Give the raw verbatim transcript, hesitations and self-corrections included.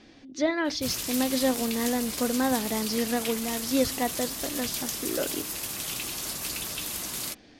En el sistema hexagonal en forma de grans irregulars i escates de les flòrides.